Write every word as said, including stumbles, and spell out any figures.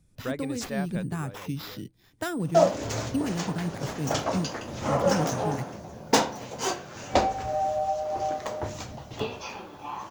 它都会是一个很大的趋势。当然，我觉得因为人活到一百岁，嗯，我觉得有小孩来。